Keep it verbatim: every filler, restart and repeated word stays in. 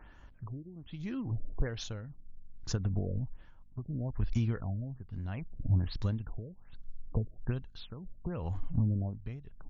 "Greeting to you, fair sir," said the boy, looking up with eager eyes at the knight on his splendid horse that stood so still when the knight bade it.